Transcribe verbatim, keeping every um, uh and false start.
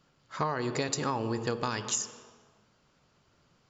How are you getting on with your bikes?